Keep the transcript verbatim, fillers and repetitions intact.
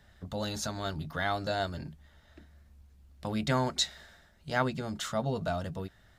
bullying someone, we ground them, and but we don't, yeah, we give them trouble about it, but we,